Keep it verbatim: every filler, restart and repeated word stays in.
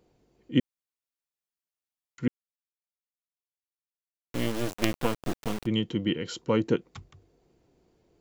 uses data to continue to be exploited.